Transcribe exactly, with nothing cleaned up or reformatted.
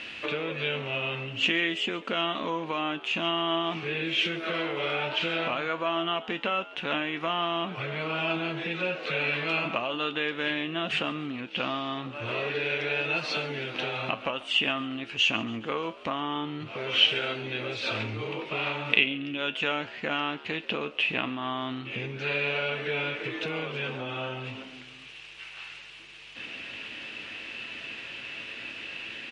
Sheshuka uvacha Bhagavanapi tatraiva Baladevena samyuta Apatyam nifasham gopam Indrajahya ketotyamam